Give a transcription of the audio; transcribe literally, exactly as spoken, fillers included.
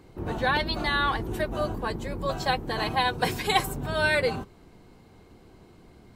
We're driving now. I've triple, quadruple checked that I have my passport and